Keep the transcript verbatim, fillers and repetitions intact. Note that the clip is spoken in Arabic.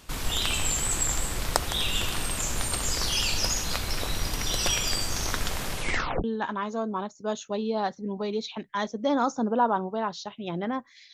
لأ، أنا عايزة أقعد مع نفسي بقى شوية، أسيب الموبايل يشحن، أنا صدّقني أصلًا أنا بالعب على الموبايل على الشحن، يعني أنا